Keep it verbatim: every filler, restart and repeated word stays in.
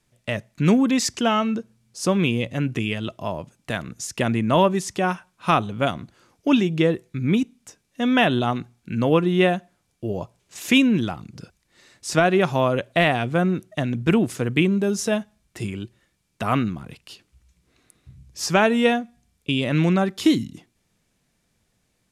Ett nordiskt land som är en del av den skandinaviska halvön och ligger mitt emellan Norge och Finland. Sverige har även en broförbindelse till Danmark. Sverige är en monarki.